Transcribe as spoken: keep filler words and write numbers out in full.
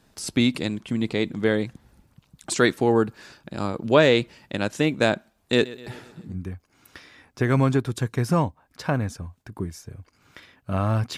speak and communicate in a very straightforward uh, way. And I think that it... 네. 제가 먼저 도착해서 차 안에서 듣고 있어요. 아,